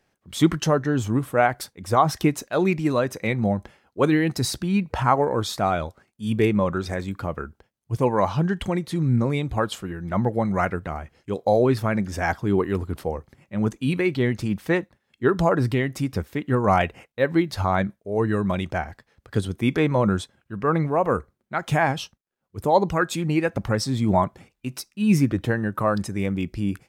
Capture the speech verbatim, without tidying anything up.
From superchargers, roof racks, exhaust kits, L E D lights, and more, whether you're into speed, power, or style, eBay Motors has you covered. With over one hundred twenty-two million parts for your number one ride or die, you'll always find exactly what you're looking for. And with eBay Guaranteed Fit, your part is guaranteed to fit your ride every time or your money back. Because with eBay Motors, you're burning rubber, not cash. With all the parts you need at the prices you want, it's easy to turn your car into the M V P